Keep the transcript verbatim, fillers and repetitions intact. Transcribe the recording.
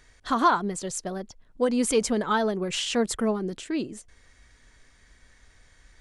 Haha, Mister Spilett. What do you say to an island where shirts grow on the trees?